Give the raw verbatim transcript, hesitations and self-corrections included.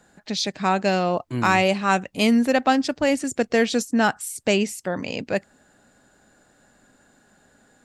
to Chicago, mm. I have inns at a bunch of places, but there's just not space for me. But